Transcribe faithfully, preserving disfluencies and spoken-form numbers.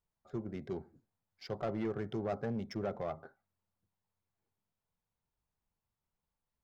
batzuk ditu, soka bihurritu baten itxurakoak.